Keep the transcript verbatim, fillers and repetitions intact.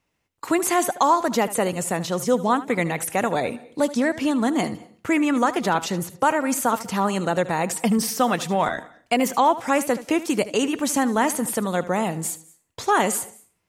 Quince has all the jet-setting essentials you'll want for your next getaway, like European linen, premium luggage options, buttery soft Italian leather bags, and so much more. And is all priced at fifty to eighty percent less than similar brands. Plus,